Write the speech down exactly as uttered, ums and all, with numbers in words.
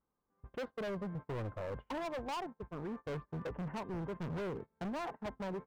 Just what I was looking for in college. I have a lot of different resources that can help me in different ways, and that helped my decision.